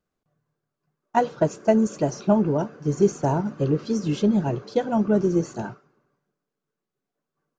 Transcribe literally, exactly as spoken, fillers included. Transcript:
Alfred-Stanislas Langlois des Essarts est le fils du général Pierre Langlois des Essarts.